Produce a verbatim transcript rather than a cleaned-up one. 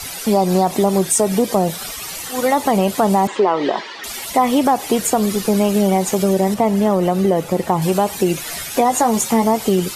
यांनी आपलं मुत्सद्दीपण पूर्णपणे पणास लावलं. काही बाबतीत समजुतीने घेण्याचं धोरण त्यांनी अवलंबलं तर काही बाबतीत त्या संस्थानातील